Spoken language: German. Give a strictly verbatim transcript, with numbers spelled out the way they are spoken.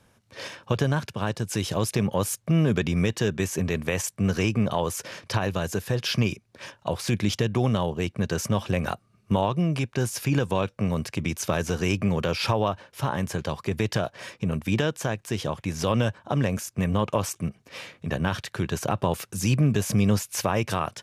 Heute Nacht breitet sich aus dem Osten über die Mitte bis in den Westen Regen aus. Teilweise fällt Schnee. Auch südlich der Donau regnet es noch länger. Morgen gibt es viele Wolken und gebietsweise Regen oder Schauer, vereinzelt auch Gewitter. Hin und wieder zeigt sich auch die Sonne, am längsten im Nordosten. In der Nacht kühlt es ab auf sieben bis minus zwei Grad.